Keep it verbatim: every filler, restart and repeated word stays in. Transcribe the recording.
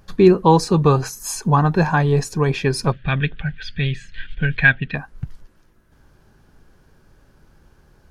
Oakville also boasts one of the highest ratios of public park space per capita.